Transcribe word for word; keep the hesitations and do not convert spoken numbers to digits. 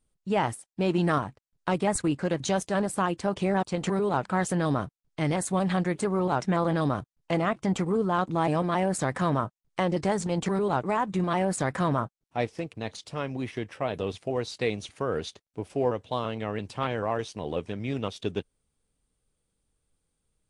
Yes, maybe not. I guess we could have just done a cytokeratin to rule out carcinoma, an S one hundred to rule out melanoma, an actin to rule out leiomyosarcoma, and a desmin to rule out rhabdomyosarcoma. I think next time we should try those four stains first, before applying our entire arsenal of Immunos to the